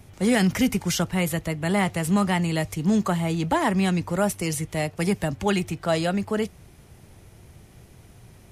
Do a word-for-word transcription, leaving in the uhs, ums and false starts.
vagy olyan kritikusabb helyzetekben, lehet ez magánéleti, munkahelyi, bármi, amikor azt érzitek, vagy éppen politikai, amikor egy